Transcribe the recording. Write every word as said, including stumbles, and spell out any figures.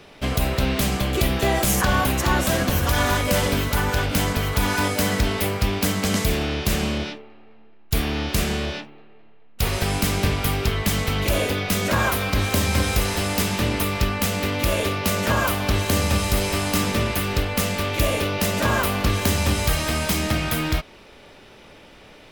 Gibt es auch tausend Fragen, Fragen, Fragen. Geht doch. Geht doch. Geht doch.